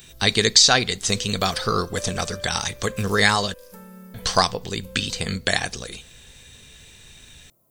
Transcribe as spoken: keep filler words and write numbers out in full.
I get excited thinking about her with another guy, but in reality, I'd probably beat him badly.